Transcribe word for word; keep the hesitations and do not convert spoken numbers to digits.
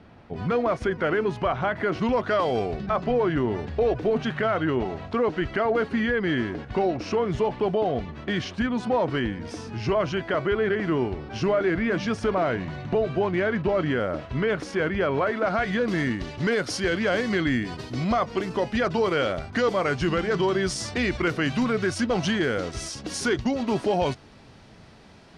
Não aceitaremos barracas no local. Apoio: O Boticário, Tropical F M, Colchões Ortobon, Estilos Móveis, Jorge Cabeleireiro, Joalheria Giselai, Bomboniere Dória, Mercearia Laila Rayane, Mercearia Emily, Maprim Copiadora, Câmara de Vereadores e Prefeitura de Simão Dias. Segundo Forró.